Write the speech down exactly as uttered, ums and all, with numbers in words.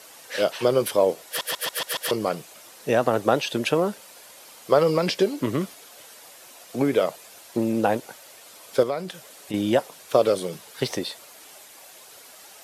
Ja, Mann und Frau. Von Mann. Ja, Mann und Mann stimmt schon mal. Mann und Mann stimmt? Mhm. Brüder. Nein. Verwandt? Ja. Vater, Sohn. Richtig.